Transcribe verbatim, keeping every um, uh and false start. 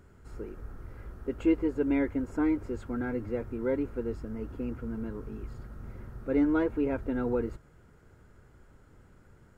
sleep. The truth is, American scientists were not exactly ready for this, and they came from the Middle East. But in life we have to know what is